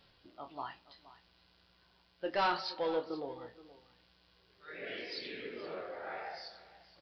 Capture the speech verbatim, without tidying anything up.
of light. The Gospel of the Lord. Praise to you, Lord Christ.